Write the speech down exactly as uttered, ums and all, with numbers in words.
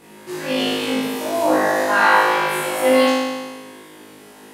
three, four, five, six, seven,